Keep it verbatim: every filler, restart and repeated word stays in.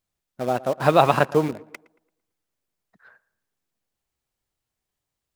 هبعت- هبقى ابعتهم لك.